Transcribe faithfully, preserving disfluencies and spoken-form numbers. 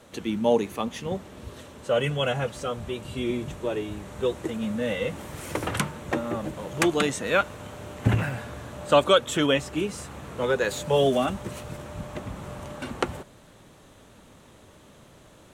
to be multifunctional. So I didn't want to have some big, huge, bloody built thing in there. Um, I'll pull these out. So I've got two Eskies. I've got that small one.